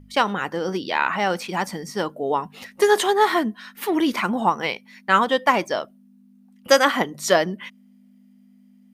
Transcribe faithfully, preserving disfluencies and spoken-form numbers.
像马德里啊，还有其他城市的国王，真的穿得很富丽堂皇诶，然后就带着真的很真